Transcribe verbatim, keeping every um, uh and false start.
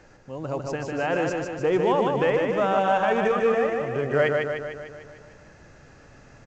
Well, to help us answer that is Dave Wallman. Dave, uh, how are you doing today? I'm doing great.